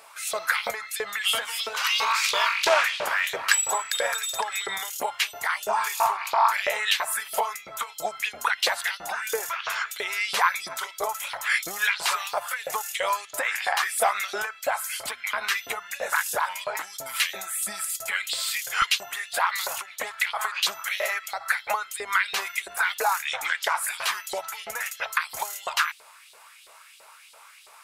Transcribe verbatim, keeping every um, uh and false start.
Solamente mil pesos. Compere como irmão pouco caule. Ela se fondo bien pra casca gule. Payani drogo ni la zone fait donc côté. Descend les places, check my nigga bless. Sani bout vingt-six gang shit. Ou bien jama jumpe café tout bébé. Kakmante my nigga tabla. Me casse vieux gros bonnet avant.